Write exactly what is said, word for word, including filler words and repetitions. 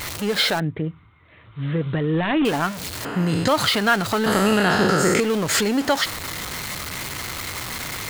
ישנתי, ובלילה, מתוך שינה, נכון לפעמים אנחנו כזה כאילו נופלים מתוך